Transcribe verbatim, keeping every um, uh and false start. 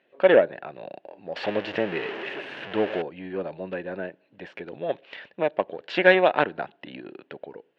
彼はね、あのもうその時点でどうこういうような問題ではないんですけども、でもやっぱこう違いはあるなっていうところ